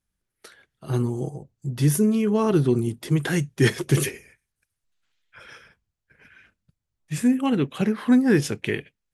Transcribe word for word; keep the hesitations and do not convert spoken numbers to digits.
あの、ディズニーワールドに行ってみたいって言ってて、ディズニーワールドカリフォルニアでしたっけ？